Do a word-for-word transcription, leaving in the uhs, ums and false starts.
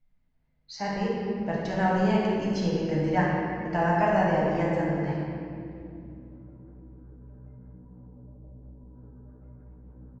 Sarri, pertsona horiek itxi egiten dira, eta bakardadea bilatzen dute.